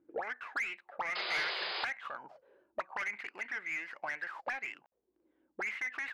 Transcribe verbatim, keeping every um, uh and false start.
or treat coronavirus infections, according to interviews and a study. Researchers